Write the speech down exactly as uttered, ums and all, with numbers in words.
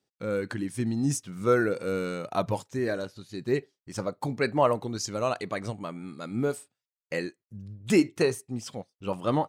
euh, que les féministes veulent euh, apporter à la société. Et ça va complètement à l'encontre de ces valeurs-là. Et par exemple, ma, ma meuf, elle déteste Miss France. Genre vraiment,